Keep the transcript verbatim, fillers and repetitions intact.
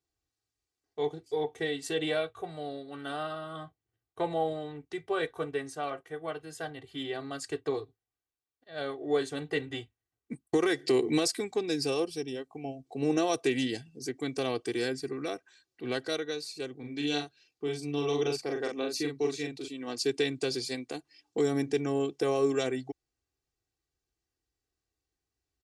O- ok, sería como una, como un tipo de condensador que guarde esa energía más que todo. Eh, o eso entendí. Correcto, más que un condensador sería como, como una batería. Haz de cuenta la batería del celular, tú la cargas, si algún día pues no logras cargarla al cien por ciento sino al setenta sesenta obviamente no te va a durar igual.